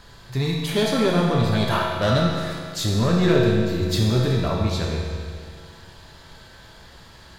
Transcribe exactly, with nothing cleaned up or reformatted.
그랬더니 최소 열한 번 이상이다 라는 증언이라든지 증거들이 나오기 시작해요.